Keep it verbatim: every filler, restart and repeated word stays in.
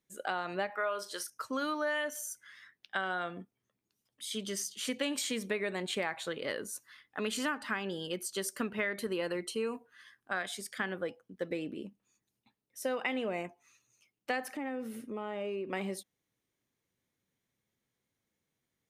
Um, that girl is just clueless. Um, she just, she thinks she's bigger than she actually is. I mean, she's not tiny. It's just compared to the other two, uh, she's kind of like the baby. So anyway, that's kind of my, my history.